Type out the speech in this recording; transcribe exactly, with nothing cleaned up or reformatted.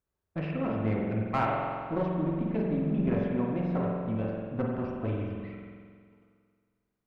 Això es deu, en part, a les polítiques d'immigració més selectives d'ambdós països.